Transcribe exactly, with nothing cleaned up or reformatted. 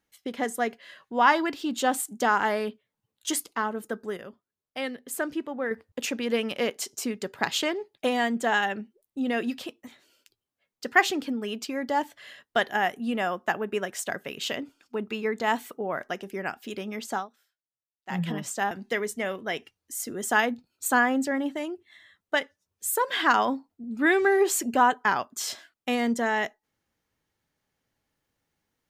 because, like, why would he just die just out of the blue? And some people were attributing it to depression. And, um, you know, you can't... Depression can lead to your death, but, uh, you know, that would be like starvation would be your death, or like if you're not feeding yourself, that mm-hmm. kind of stuff. There was no like suicide signs or anything, but somehow rumors got out, and uh,